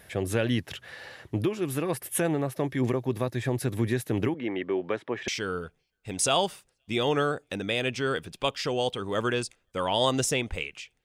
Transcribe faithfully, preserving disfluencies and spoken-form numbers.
za litr. Duży wzrost cen nastąpił w roku dwa tysiące dwudziestym drugim i był bezpośrednio himself, the owner and the manager, if it's Buck Showalter, whoever it is, they're all on the same page.